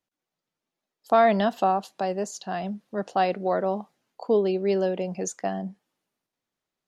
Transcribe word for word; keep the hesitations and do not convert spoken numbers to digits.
"Far enough off by this time," replied Wardle, coolly reloading his gun.